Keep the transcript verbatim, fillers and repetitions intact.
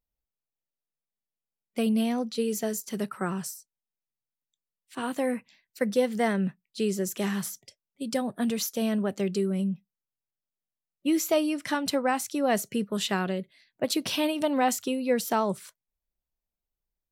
They nailed Jesus to the cross. "Father, forgive them," Jesus gasped. "They don't understand what they're doing." "You say you've come to rescue us," people shouted, "but you can't even rescue yourself."